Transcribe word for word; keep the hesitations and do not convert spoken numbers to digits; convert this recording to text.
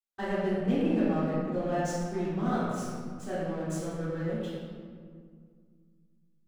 I have been thinking about it for the last three months, said Lord Silverbridge.